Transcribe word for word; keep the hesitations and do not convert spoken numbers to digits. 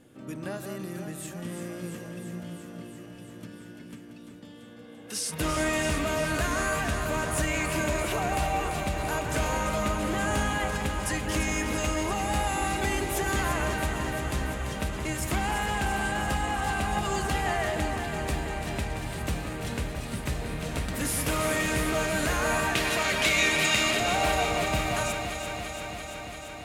with nothing in between. The story of my life, I take her home. I drive all night to keep her warm in time. It's frozen. The story of my life, I give her